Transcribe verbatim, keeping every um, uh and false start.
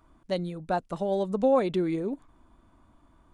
Then you bet the whole of the boy, do you?